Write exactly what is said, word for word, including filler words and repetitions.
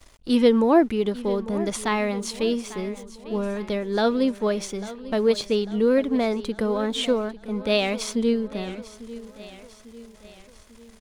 Even more beautiful Even more than the sirens' faces were their lovely voices, by which they lured men to go on shore, and there slew them.